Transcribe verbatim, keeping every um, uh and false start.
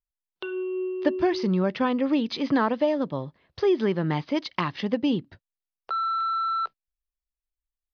The person you are trying to reach is not available. Please leave a message after the beep.